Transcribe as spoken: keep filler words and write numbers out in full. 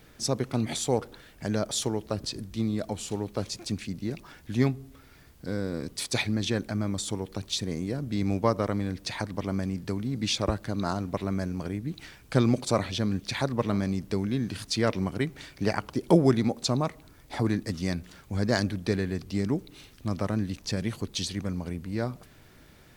سابقا محصور على السلطات الدينية أو السلطات التنفيذية. اليوم تفتح المجال أمام السلطات التشريعية بمبادرة من الاتحاد البرلماني الدولي بشراكة مع البرلمان المغربي. كان المقترح جاء من الاتحاد البرلماني الدولي لاختيار المغرب لعقد أول مؤتمر حول الأديان، وهذا عنده الدلالات ديالو نظرا للتاريخ والتجربة المغربية.